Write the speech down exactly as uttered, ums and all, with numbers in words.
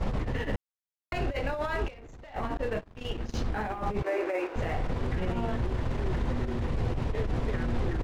that no one can step onto the beach, I'll be very, very sad.